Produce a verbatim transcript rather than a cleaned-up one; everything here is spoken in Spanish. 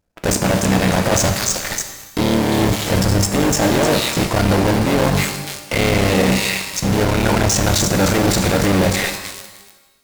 pues para tener en la casa. Y entonces Tim salió y cuando volvió eh, vio una, una escena súper horrible, súper horrible.